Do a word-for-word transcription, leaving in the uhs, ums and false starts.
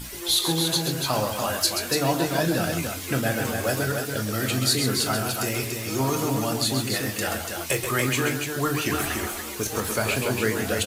Schools and power plants, they all depend on you. No matter the weather, emergency, or time of day, you're the ones who get it done. At Grainger, we're here for you with professional grade industrial